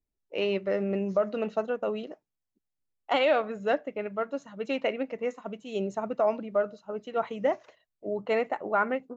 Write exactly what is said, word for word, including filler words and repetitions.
إيه ب- من برضو من فترة طويلة. ايوه بالظبط، كانت برضو صاحبتي تقريبا، كانت هي صاحبتي يعني صاحبة عمري، برضو صاحبتي الوحيدة. وكانت وعملت